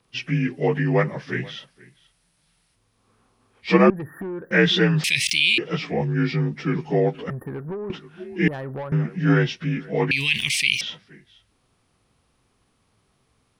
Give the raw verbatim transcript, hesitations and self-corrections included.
H P audio interface. So now the S M fifty is what I'm using to record into the Rode A I one U S B audio interface.